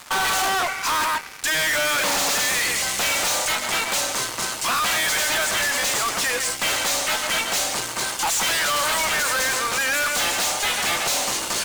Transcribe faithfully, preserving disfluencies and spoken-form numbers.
hot diggity. My baby just gave me a kiss. I see the ruby red lips.